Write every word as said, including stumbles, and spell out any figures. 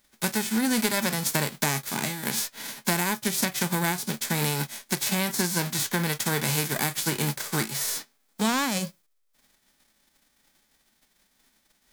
But there's really good evidence that it backfires, that after sexual harassment training, the chances of discriminatory behavior actually increase. Why?